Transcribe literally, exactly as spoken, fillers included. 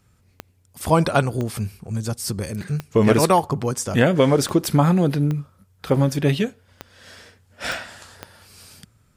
Freund anrufen, um den Satz zu beenden. Wollen wir der das, hat auch Geburtstag. Ja, wollen wir das kurz machen und dann treffen wir uns wieder hier?